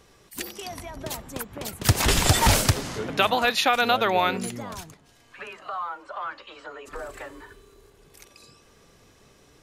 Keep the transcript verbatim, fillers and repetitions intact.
Here's your birthday present. A double headshot, another one. These bonds aren't easily broken.